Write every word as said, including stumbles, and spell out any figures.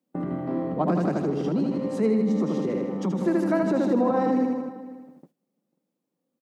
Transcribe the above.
私たちと一緒に聖日として直接感謝してもらえる